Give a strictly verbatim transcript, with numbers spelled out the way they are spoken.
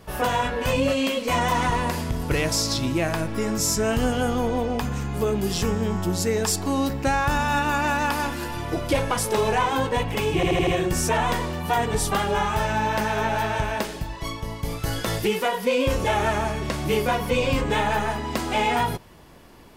Família, preste atenção, vamos juntos escutar o que a pastoral da criança vai nos falar. Viva a vida, viva a vida, é a